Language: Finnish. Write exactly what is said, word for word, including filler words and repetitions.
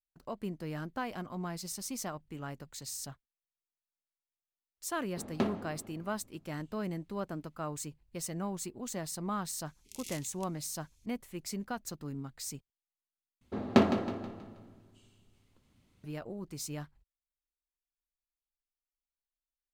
opintojaan Tai'an-omaisessa sisäoppilaitoksessa. Sarjasta julkaistiin vastikään toinen tuotantokausi ja se nousi useassa maassa, kuten Suomessa, Netflixin katsotuimmaksi. Uutisia.